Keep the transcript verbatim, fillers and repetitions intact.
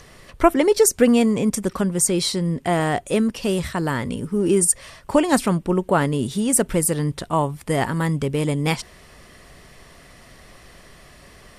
Prof, let me just bring in into the conversation uh, M K Khalani, who is calling us from Polokwane. He is a president of the Amandebele National